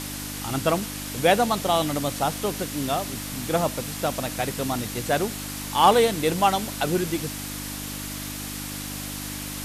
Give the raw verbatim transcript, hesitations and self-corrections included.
అనంతరం వేదమంత్రాల నడుమ శాస్త్రోక్తంగా విగ్రహ ప్రతిష్టాపన కార్యక్రమాన్ని చేశారు. ఆలయ నిర్మాణం అభివృద్ధికి